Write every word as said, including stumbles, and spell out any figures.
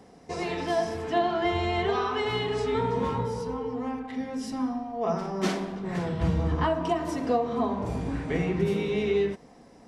Just a little bit more. Some records on wild. I've got to go home. Baby.